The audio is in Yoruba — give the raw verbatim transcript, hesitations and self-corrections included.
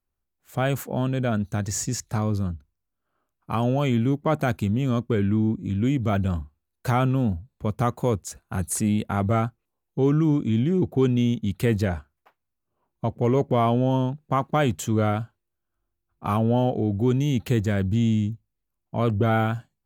five hundred thirty-six thousand. Àwọn ìlú pàtàkì mìíràn pẹ̀lú ìlú Ìbàdàn, Kano, Port Harcourt àti Aba. Olú ìlú Èkó ní Ìkẹjà. Ọ̀pọ̀lọpọ̀ àwọn pápá ìtura àwọn ògo ní Ìkẹjà bíi ọgbà